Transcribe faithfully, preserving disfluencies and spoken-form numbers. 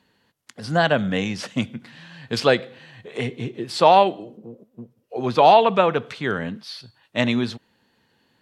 Isn't that amazing? It's like Saul was all about appearance, and he was